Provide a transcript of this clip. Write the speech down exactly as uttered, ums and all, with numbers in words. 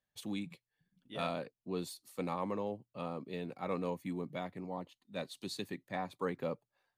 week yeah. uh, was phenomenal. Um, and I don't know if you went back and watched that specific pass breakup